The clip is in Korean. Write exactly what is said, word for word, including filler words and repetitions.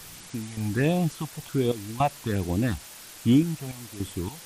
국민대 소프트웨어 융합대학원의 이인경 교수